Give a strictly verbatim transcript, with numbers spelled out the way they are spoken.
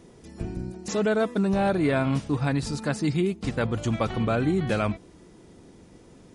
Saudara pendengar yang Tuhan Yesus kasihi, kita berjumpa kembali dalam